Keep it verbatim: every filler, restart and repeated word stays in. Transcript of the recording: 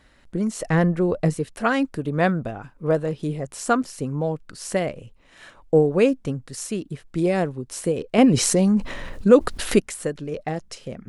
Prince Andrew, as if trying to remember whether he had something more to say, or waiting to see if Pierre would say anything, looked fixedly at him.